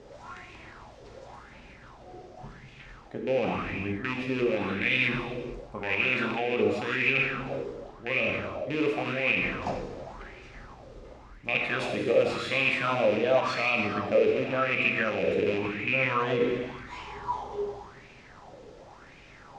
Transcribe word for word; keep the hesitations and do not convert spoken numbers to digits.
Good morning. We greet you in the name of our risen Lord and Savior. What a beautiful morning. Not just because the sun's shining on the outside, but because we journey together to commemorate